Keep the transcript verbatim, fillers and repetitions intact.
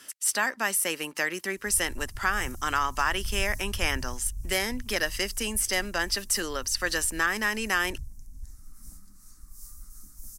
Start by saving thirty-three percent with Prime on all body care and candles. Then get a fifteen stem bunch of tulips for just nine ninety-nine.